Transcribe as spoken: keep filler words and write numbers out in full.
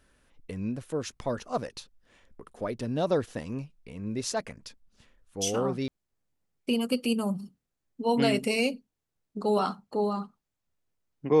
in the first part of it, but quite another thing in the second. For अच्छा the तीनों के तीनों वो गए हम्म थे गोवा गोवा